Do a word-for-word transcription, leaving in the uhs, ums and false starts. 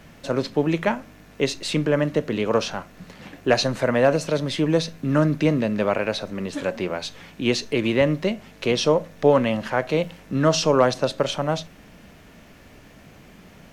La salud pública es simplemente peligrosa. Las enfermedades transmisibles no entienden de barreras administrativas y es evidente que eso pone en jaque no solo a estas personas,